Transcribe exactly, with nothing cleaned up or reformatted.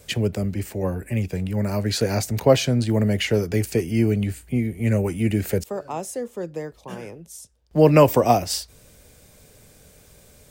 with them before anything. You want to obviously ask them questions. You want to make sure that they fit you and you you you know what you do fits. For us or for their clients? Well, no, for us.